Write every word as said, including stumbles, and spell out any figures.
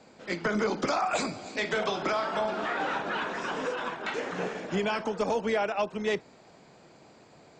Ik ben Wil Bra... Ik ben Wil Braakman. Hierna komt de hoogbejaarde oud-premier...